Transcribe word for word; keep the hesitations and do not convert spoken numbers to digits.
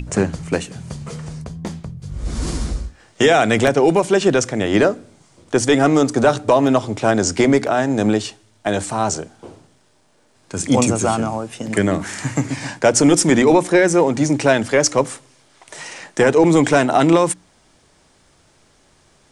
Fläche. Ja, eine glatte Oberfläche, das kann ja jeder. Deswegen haben wir uns gedacht, bauen wir noch ein kleines Gimmick ein, nämlich eine Phase. Das i-Tüpfelchen. Unser Sahnehäufchen. Genau. Dazu nutzen wir die Oberfräse und diesen kleinen Fräskopf. Der hat oben so einen kleinen Anlauf.